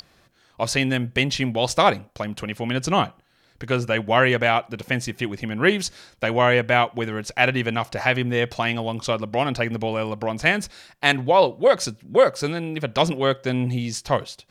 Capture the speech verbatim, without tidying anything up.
I've seen them bench him while starting, play him twenty-four minutes a night, because they worry about the defensive fit with him and Reeves. They worry about whether it's additive enough to have him there playing alongside LeBron and taking the ball out of LeBron's hands. And while it works, it works. And then if it doesn't work, then he's toast.